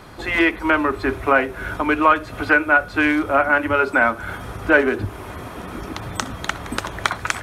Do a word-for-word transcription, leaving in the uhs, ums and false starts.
year commemorative plate, and we'd like to present that to uh, Andy Mellors now. David.